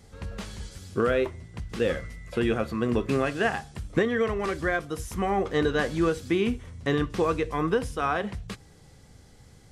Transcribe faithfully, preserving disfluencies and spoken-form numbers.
right there. So you'll have something looking like that. Then you're gonna wanna grab the small end of that U S B and then plug it on this side